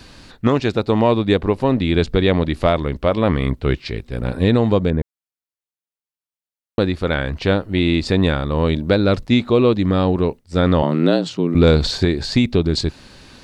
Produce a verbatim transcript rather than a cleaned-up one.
Non c'è stato modo di approfondire, speriamo di farlo in Parlamento, eccetera. E non va bene. Di Francia, vi segnalo il bell'articolo di Mauro Zanon sul sito del